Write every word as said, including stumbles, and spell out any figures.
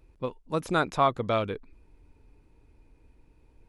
Well, let's not talk about it.